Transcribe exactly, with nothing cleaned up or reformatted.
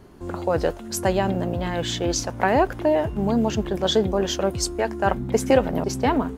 проходят постоянно меняющиеся проекты, мы можем предложить более широкий спектр тестирования системы.